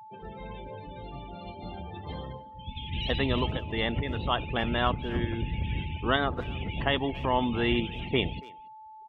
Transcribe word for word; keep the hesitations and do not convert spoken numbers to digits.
Having a look at the antenna site plan now to run out the cable from the tent.